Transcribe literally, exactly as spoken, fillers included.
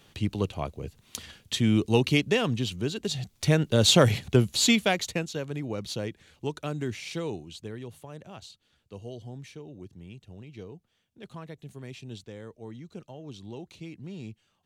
people to talk with. To locate them, just visit the ten. Uh, sorry, the C FAX ten seventy website. Look under shows. There you'll find us, the Whole Home Show with me, Tony Joe. And their contact information is there, or you can always locate me